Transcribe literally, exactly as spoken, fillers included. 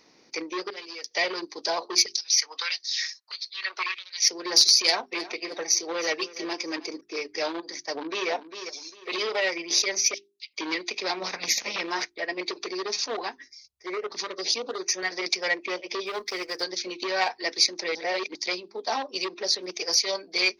entendido que la libertad de los imputados, juicios de persecutora constituyen un peligro para la seguridad de la sociedad, pero un peligro para la seguridad de la víctima que, mantiene, que, que aún está con vida, peligro para la diligencia pertinente que vamos a realizar y además claramente un peligro de fuga, peligro que fue recogido por el Tribunal de Derechos y Garantías de Quellón, que decretó en definitiva la prisión preventiva de los tres imputados y dio un plazo de investigación de